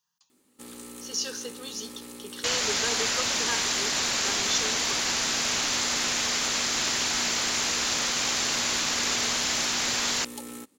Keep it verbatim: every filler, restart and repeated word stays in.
C'est sur cette musique qu'est créé le bas de photographie par Michel Foucault.